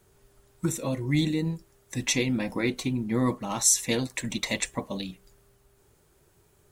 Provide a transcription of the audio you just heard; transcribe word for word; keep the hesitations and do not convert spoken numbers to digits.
Without reelin, the chain-migrating neuroblasts fail to detach properly.